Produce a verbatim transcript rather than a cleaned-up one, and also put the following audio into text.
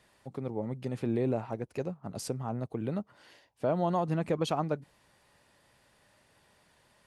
ممكن اربعمية جنيه في الليله، حاجات كده هنقسمها علينا كلنا، فاهم؟ وهنقعد هناك يا باشا. عندك